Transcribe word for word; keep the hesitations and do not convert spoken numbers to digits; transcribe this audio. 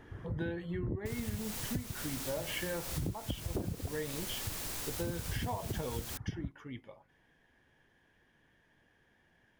The Eurasian tree creeper shares much of its range with the short-toed tree creeper.